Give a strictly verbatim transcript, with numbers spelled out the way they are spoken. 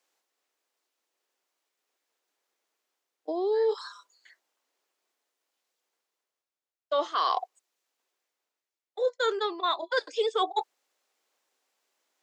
哦，都好。哦，真的吗？我有听说过